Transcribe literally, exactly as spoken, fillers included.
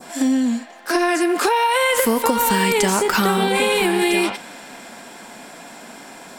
Vocal five dot com